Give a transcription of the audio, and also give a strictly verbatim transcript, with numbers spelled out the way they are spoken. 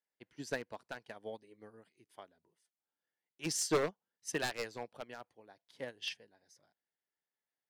est plus important qu'avoir des murs et de faire de la bouffe. Et ça, c'est la raison première pour laquelle je fais de la restauration.